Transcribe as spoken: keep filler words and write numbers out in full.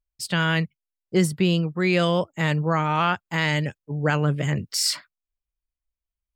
on is being real and raw and relevant.